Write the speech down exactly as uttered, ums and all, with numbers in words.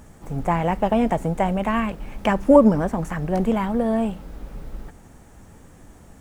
ตัดสินใจแล้วแกก็ยังตัดสินใจไม่ได้แกพูดเหมือนว่าสองสามเดือนที่แล้วเลย